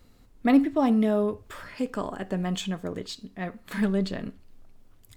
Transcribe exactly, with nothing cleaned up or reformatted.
Many people I know prickle at the mention of religion. Uh, religion.